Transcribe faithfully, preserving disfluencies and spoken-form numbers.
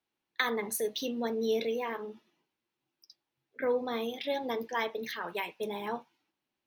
อ่านหนังสือพิมพ์วันนี้รึยัง รู้ไหมเรื่องนั้นกลายเป็นข่าวใหญ่ไปแล้ว